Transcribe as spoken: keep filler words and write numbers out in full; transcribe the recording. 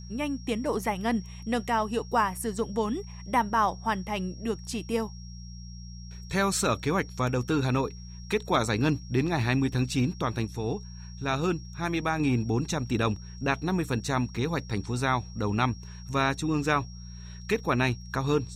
nhanh tiến độ giải ngân, nâng cao hiệu quả sử dụng vốn, đảm bảo hoàn thành được chỉ tiêu. Theo Sở Kế hoạch và Đầu tư Hà Nội, kết quả giải ngân đến ngày hai mươi tháng chín toàn thành phố là hơn hai mươi ba nghìn bốn trăm tỷ đồng, đạt năm mươi phần trăm kế hoạch thành phố giao đầu năm và trung ương giao. Kết quả này cao hơn